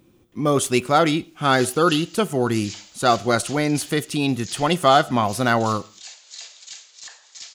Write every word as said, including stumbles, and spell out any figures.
Mostly cloudy, highs thirty to forty. Southwest winds fifteen to twenty-five miles an hour.